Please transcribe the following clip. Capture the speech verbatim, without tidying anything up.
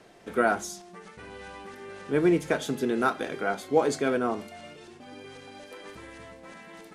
The grass. Maybe we need to catch something in that bit of grass. What is going on?